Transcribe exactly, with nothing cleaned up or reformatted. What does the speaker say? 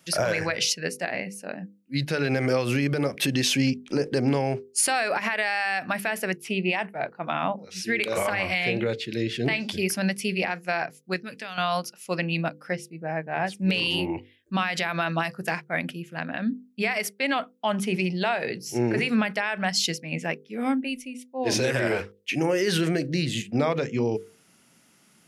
just call Aye. me Witch to this day. So you telling them, Els, what you been up to this week? Let them know. So I had a my first ever T V advert come out, which is really that. exciting. Oh, congratulations. Thank you. So on the T V advert with McDonald's for the new McCrispy burger. It's me, mm. Maya Jama, Michael Dapper and Keith Lemon. Yeah, it's been on, on T V loads. Because mm. even my dad messages me. He's like, you're on B T Sport. It's everywhere. Do you know what it is with McD's? Now that you're